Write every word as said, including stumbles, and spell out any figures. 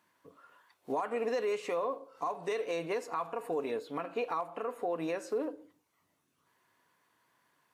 What will be the ratio of their ages after four years. మనకి after four years